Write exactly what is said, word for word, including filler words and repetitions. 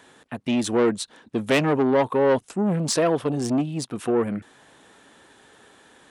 At these words, the venerable Loch Awe threw himself on his knees before him.